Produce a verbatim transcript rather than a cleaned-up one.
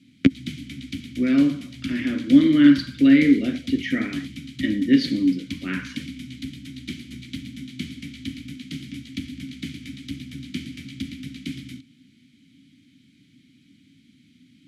Well, I have one last play left to try, and this one's a classic.